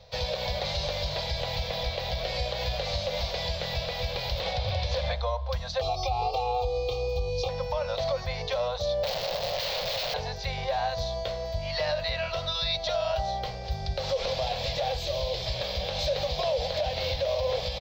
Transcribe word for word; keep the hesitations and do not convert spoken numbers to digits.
Se pegó pollos en la cara, se tomó los colmillos, las encías y le abrieron los nudillos. Con un martillazo se tumbó un canino.